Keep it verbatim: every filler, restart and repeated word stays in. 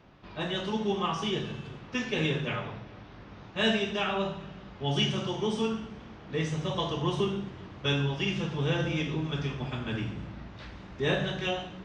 أن يتركوا معصية، تلك هي الدعوة. هذه الدعوة وظيفة الرسل، ليس فقط الرسل بل وظيفة هذه الأمة المحمدية، لأنك